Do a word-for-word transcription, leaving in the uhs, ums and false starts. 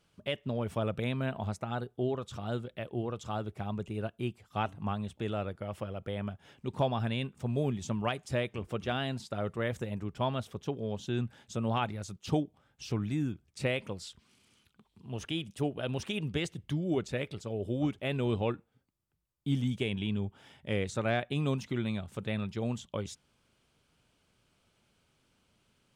atten-årig fra Alabama og har startet otteogtredive af otteogtredive kampe. Det er der ikke ret mange spillere, der gør for Alabama. Nu kommer han ind formodentlig som right tackle for Giants, der jo draftede Andrew Thomas for to år siden, så nu har de altså to solide tackles. Måske, de to, måske den bedste duo af tackles overhovedet af noget hold i ligaen lige nu. Så der er ingen undskyldninger for Daniel Jones, og